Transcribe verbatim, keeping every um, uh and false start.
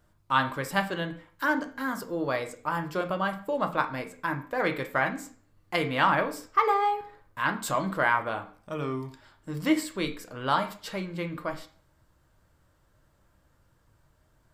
I'm Chris Heffernan, and as always, I'm joined by my former flatmates and very good friends, Amy Isles. Hello. And Tom Crowther. Hello. This week's life-changing question...